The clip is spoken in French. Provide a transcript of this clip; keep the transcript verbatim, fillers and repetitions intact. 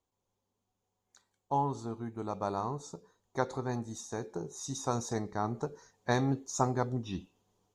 onze rue de la Balance, quatre-vingt-dix-sept, six cent cinquante, M'Tsangamouji